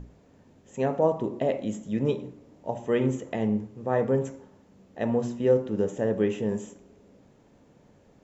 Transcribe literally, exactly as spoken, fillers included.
Singapore to add its unique offerings and vibrant atmosphere to the celebrations